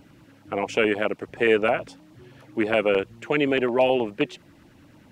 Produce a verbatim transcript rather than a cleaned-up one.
and I'll show you how to prepare that. We have a twenty metre roll of bit